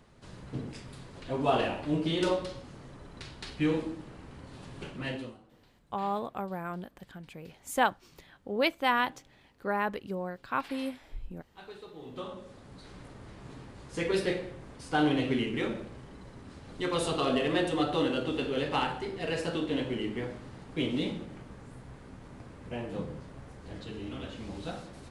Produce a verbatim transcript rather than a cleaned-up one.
è uguale a un chilo più mezzo. All around the country. So, with that, grab your coffee. Your... A questo punto, se queste stanno in equilibrio, io posso togliere mezzo mattone da tutte e due le parti e resta tutto in equilibrio. Quindi, prendo il cancellino, la cimosa,